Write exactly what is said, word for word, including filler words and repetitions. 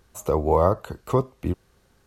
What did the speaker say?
The work could be